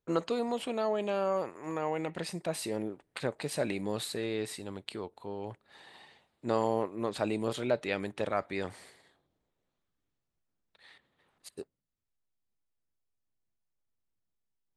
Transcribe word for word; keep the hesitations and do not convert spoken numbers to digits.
No tuvimos una buena, una buena presentación. Creo que salimos, eh, si no me equivoco, no, no salimos relativamente rápido.